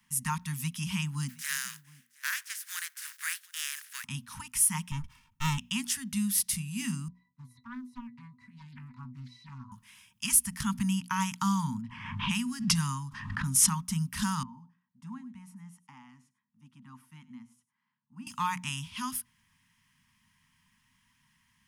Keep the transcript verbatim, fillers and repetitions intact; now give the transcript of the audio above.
It's Doctor Vicky Haywood. I just wanted to break in for a quick second and introduce to you the sponsor and creator of this show. It's the company I own, Haywood Doe Consulting Co., doing business as Vicky Doe Fitness. We are a health